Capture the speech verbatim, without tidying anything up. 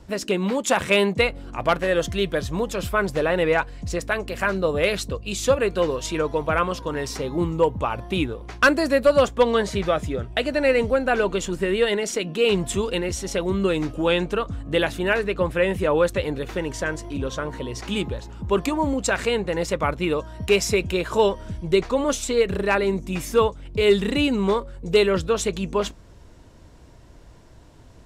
Es que mucha gente, aparte de los Clippers, muchos fans de la N B A se están quejando de esto, y sobre todo si lo comparamos con el segundo partido. Antes de todo os pongo en situación. Hay que tener en cuenta lo que sucedió en ese Game dos, en ese segundo encuentro de las finales de conferencia oeste entre Phoenix Suns y Los Ángeles Clippers, porque hubo mucha gente en ese partido que se quejó de cómo se ralentizó el ritmo de los dos equipos